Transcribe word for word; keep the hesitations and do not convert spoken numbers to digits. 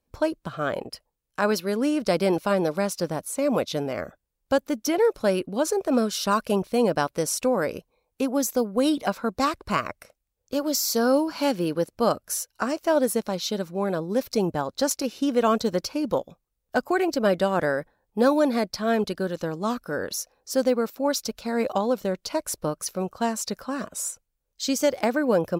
plate behind. I was relieved I didn't find the rest of that sandwich in there. But the dinner plate wasn't the most shocking thing about this story. It was the weight of her backpack. It was so heavy with books, I felt as if I should have worn a lifting belt just to heave it onto the table. According to my daughter, no one had time to go to their lockers, so they were forced to carry all of their textbooks from class to class. She said everyone complained